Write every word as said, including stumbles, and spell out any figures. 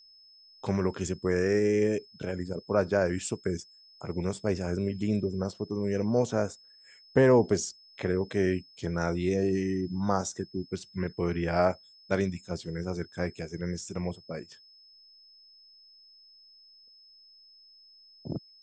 como lo que se puede realizar por allá. He visto pues algunos paisajes muy lindos, unas fotos muy hermosas, pero pues creo que, que nadie más que tú pues me podría dar indicaciones acerca de qué hacer en este hermoso país.